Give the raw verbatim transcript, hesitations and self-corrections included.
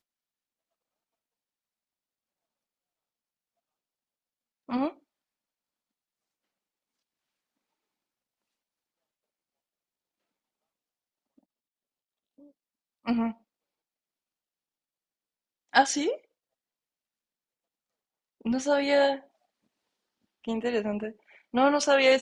Ujú. Ujú. ¿Ah, sí? No sabía. Qué interesante. No, no sabía